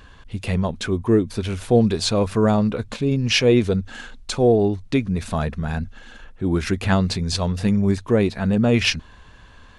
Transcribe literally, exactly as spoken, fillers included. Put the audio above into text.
He came up to a group that had formed itself around a clean-shaven, tall, dignified man who was recounting something with great animation.